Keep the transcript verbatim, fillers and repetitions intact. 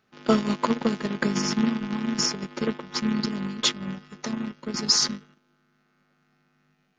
Aba bakobwa bagaragaza zimwe mu mpamvu zibatera kubyina imbyino nyinshi umuntu afata nk'urukozasoni